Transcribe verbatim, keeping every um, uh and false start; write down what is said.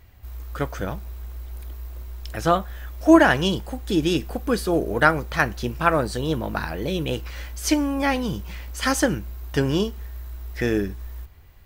그렇고요. 그래서 호랑이, 코끼리, 코뿔소, 오랑우탄, 긴팔 원숭이, 뭐 말레이맥, 승냥이, 사슴 등이 그